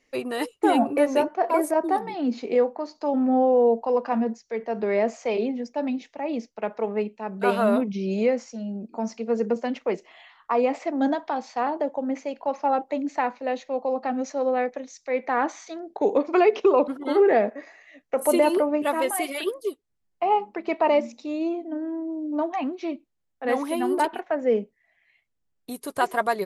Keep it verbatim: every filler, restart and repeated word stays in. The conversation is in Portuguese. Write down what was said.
né? Não, Ainda bem que exata, faz tudo. exatamente. Eu costumo colocar meu despertador às seis, justamente para isso, para aproveitar bem Aham. o dia, assim, conseguir fazer bastante coisa. Aí a semana passada eu comecei a falar, pensar, falei, acho que eu vou colocar meu celular para despertar às cinco. Eu falei, que Uhum. loucura! Para poder Sim, pra aproveitar ver se mais, porque rende. é, porque parece que não, não rende. Não Parece que não dá rende. para fazer. E tu tá Mas trabalhando